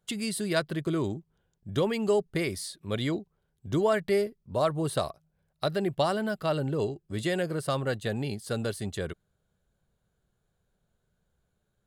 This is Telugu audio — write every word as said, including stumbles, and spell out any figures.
పోర్చుగీసు యాత్రికులు డొమింగో పేస్ మరియు డువార్టే బార్బోసా అతని పాలనా కాలంలో విజయనగర సామ్రాజ్యాన్ని సందర్శించారు.